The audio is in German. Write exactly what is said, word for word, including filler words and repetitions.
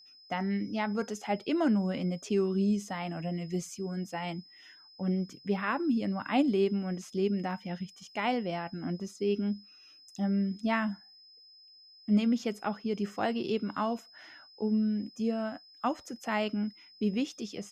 dann ja, wird es halt immer nur in der Theorie sein oder eine Vision sein. Und wir haben hier nur ein Leben und das Leben darf ja richtig geil werden. Und deswegen, ähm, ja, nehme ich jetzt auch hier die Folge eben auf, um dir aufzuzeigen, wie wichtig es